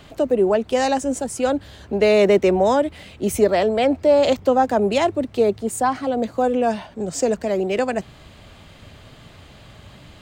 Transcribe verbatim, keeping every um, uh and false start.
pero igual queda la sensación de, de temor y si realmente esto va a cambiar, porque quizás a lo mejor los, no sé, los carabineros van a